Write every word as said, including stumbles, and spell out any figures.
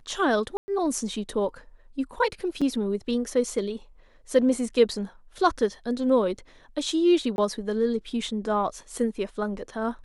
"Child, what nonsense you talk. You quite confuse me with being so silly," said Missus Gibson, fluttered and annoyed, as she usually was with the Lilliputian darts Cynthia flung at her.